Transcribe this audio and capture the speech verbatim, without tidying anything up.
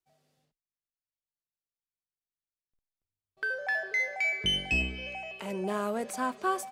And now it's half past